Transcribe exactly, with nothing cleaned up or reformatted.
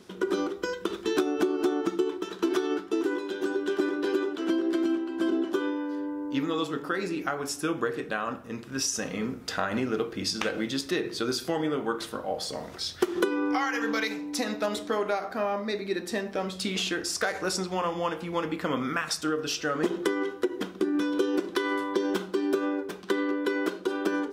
Even though those were crazy, I would still break it down into the same tiny little pieces that we just did. So this formula works for all songs. All right, everybody, ten thumbs pro dot com. Maybe get a ten thumbs t-shirt. Skype lessons one oh one if you want to become a master of the strumming.